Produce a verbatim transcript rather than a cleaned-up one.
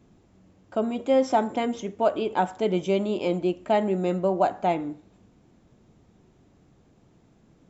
commuters sometimes report it after the journey and they can't remember what time